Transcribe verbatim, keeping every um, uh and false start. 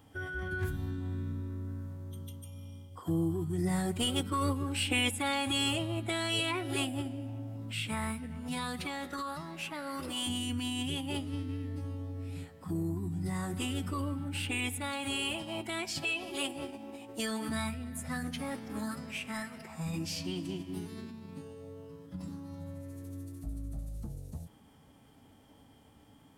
古老的故事在你的眼里闪耀着多少秘密，古老的故事在你的心里又埋藏着多少叹息。